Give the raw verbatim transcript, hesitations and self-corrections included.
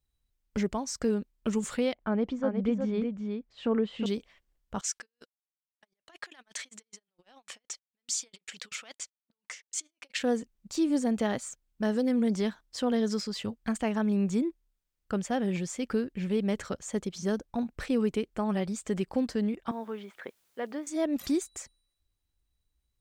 je pense que je vous ferai un épisode, un épisode dédié, dédié sur le sujet, parce que il n'y a pas que la matrice d'Eisenhower en fait, même si elle est plutôt chouette. Donc si c'est quelque chose qui vous intéresse, bah, venez me le dire sur les réseaux sociaux, Instagram, LinkedIn. Comme ça, bah, je sais que je vais mettre cet épisode en priorité dans la liste des contenus à enregistrer. La deuxième piste,